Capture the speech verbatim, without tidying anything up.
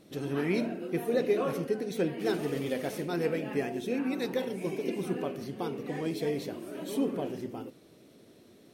Yo soy Melvin, que fue la, que, la asistente que hizo el plan de venir acá hace más de veinte años. Y hoy viene acá en contacto con sus participantes, como dice ella, sus participantes.